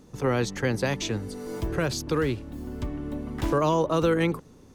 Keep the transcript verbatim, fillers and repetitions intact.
authorized transactions, press three. For all other inquiries,